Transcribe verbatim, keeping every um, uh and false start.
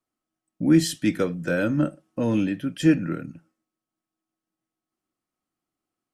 We speak of them only to children.